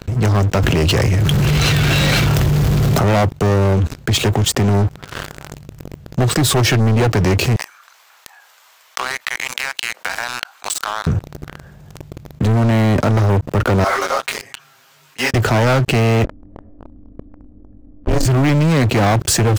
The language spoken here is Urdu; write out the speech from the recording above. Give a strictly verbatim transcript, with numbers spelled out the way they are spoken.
یہاں تک لے کے آئی ہے. اگر آپ پچھلے کچھ دنوں مختلف سوشل میڈیا پہ دیکھیں تو ایک انڈیا کی ایک بہن مسکان جنہوں نے اللہ اکبر کا نعرہ لگا کے یہ دکھایا کہ یہ ضروری نہیں ہے کہ آپ صرف